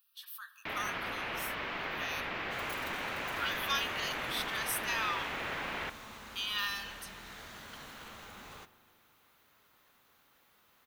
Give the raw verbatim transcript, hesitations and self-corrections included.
It's your freaking car keys, okay? You find it, you're stressed out, and